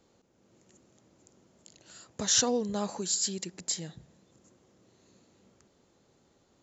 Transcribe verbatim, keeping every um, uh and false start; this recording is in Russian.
пошел нахуй сири где